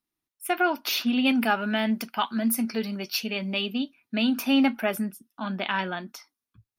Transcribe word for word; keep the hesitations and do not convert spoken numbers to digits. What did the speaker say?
Several Chilean government departments, including the Chilean Navy, maintain a presence on the island.